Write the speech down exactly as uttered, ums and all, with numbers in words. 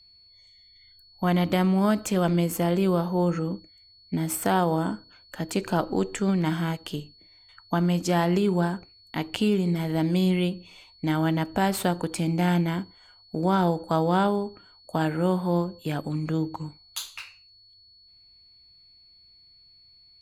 Wanadamu wote wamezaliwa huru na sawa katika utu na haki. Wamejaliwa akili na dhamiri na wanapaswa kutendana wao kwa wao kwa roho ya undugu.